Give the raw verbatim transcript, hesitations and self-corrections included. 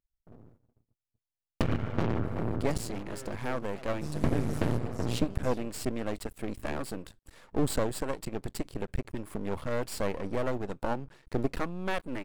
guessing as to how they're going to move. Sheep Herding Simulator three thousand. Also, selecting a particular Pikmin from your herd, say a yellow with a bomb, can become maddening.